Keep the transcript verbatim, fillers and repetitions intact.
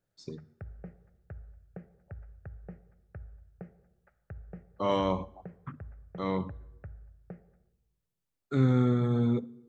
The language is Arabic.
ست. اه اه. آه،